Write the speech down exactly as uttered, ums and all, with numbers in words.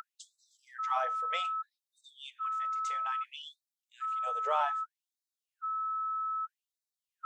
Drive for me, one fifty-two ninety-nine. If you know the drive.